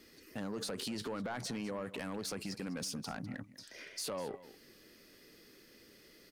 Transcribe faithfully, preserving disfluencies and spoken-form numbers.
and it looks like he's going back to New York, and it looks like he's going to miss some time here. So